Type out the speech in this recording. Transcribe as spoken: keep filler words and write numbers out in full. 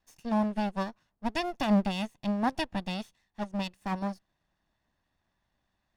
Sloan Weaver, within ten days in Madhya Pradesh, has made farmers